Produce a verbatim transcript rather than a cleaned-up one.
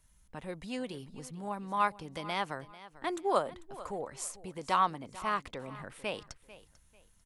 But her beauty was more marked than ever, and would, of course, be the dominant factor in her fate.